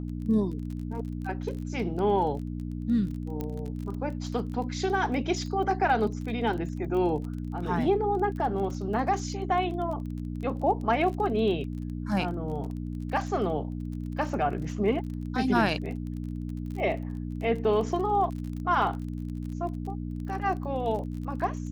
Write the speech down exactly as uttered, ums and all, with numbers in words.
うん。なんかキッチンの、うん。あの、ま、これちょっと特殊なメキシコだからの作りなんですけど、あの、はい。家の中のその流し台の横真横に、はい。あの、ガスのガスがあるんですね。ついてるんはいはい。ですね。で、えっと、その、まあ、そこからこう、ま、ガス